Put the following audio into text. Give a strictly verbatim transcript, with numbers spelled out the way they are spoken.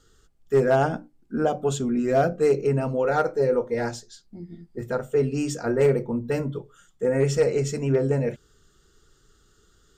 te da la posibilidad de enamorarte de lo que haces, uh-huh. de estar feliz, alegre, contento, tener ese, ese nivel de energía.